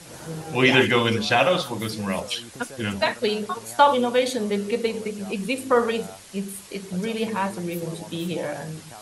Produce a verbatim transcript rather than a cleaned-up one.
We'll either go in the shadows, we'll go somewhere else. You know? Exactly. You can't stop innovation. They, they, they exist for a reason. It's, it really has a reason to be here. And